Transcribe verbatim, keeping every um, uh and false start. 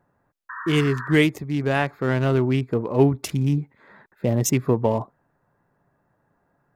It is great to be back for another week of O T Fantasy Football.